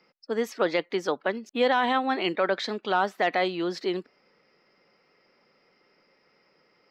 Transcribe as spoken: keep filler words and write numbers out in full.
So this project is open. Here I have one introduction class that I used in